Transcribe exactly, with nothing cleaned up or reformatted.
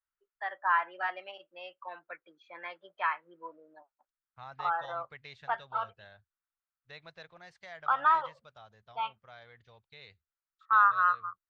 सरकारी वाले में इतने कंपटीशन है कि क्या ही बोलूं मैं। हाँ देख, और कंपटीशन तो बहुत है। देख मैं तेरे को ना इसके एडवांटेजेस बता देता हूँ प्राइवेट जॉब के। हाँ हाँ हाँ